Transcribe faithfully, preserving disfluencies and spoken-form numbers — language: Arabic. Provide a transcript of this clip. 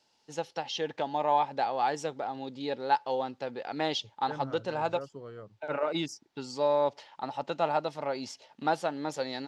عايز أفتح شركة مرّة واحدة أو عايز أبقى مدير، لأ هو أنت ب ماشي أنا قسّمها حطيت لأجزاء الهدف صغيّرة. الرئيسي، بالضبط، أنا حطيتها الهدف الرئيسي، مثلًا، مثلًا يعني